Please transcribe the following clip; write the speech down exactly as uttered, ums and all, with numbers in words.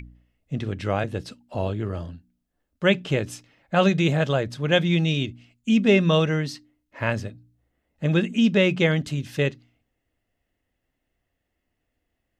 into a drive that's all your own. Brake kits, L E D headlights, whatever you need, eBay Motors has it. And with eBay Guaranteed Fit,